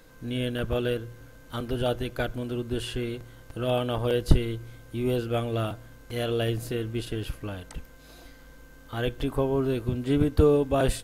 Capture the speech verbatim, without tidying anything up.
নিয়ে নেপালের আন্তর্জাতিক কাঠমান্ডুর উদ্দেশ্যে রওনা হয়েছে ইউএস বাংলা এয়ারলাইন্সের বিশেষ ফ্লাইট। আরেকটি খবর দেখুন, জীবিত বাইশ